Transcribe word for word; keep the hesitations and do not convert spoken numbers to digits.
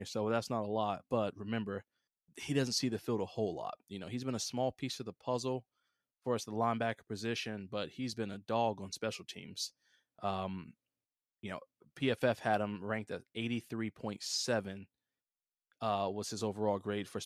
So that's not a lot. But remember, he doesn't see the field a whole lot. You know, he's been a small piece of the puzzle for us, the linebacker position, but he's been a dog on special teams. Um, you know, P F F had him ranked at eighty-three point seven uh, was his overall grade for